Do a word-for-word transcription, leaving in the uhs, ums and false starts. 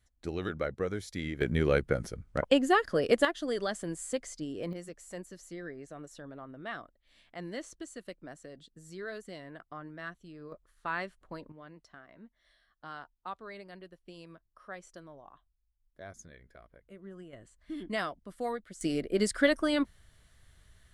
Delivered by Brother Steve at New Life Benson, right? Exactly. It's actually lesson sixty in his extensive series on the Sermon on the Mount. And this specific message zeroes in on Matthew five point one time, uh, operating under the theme Christ and the Law. Fascinating topic. It really is. Now, before we proceed, it is critically important